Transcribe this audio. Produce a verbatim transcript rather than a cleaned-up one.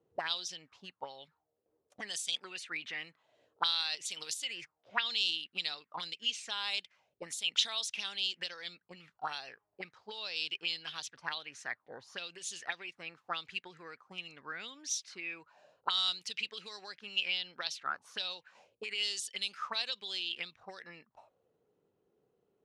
thousand people in the Saint Louis region, uh, Saint Louis City County, you know, on the east side, in Saint Charles County, that are in, in, uh, employed in the hospitality sector. So this is everything from people who are cleaning the rooms to um, to people who are working in restaurants. So it is an incredibly important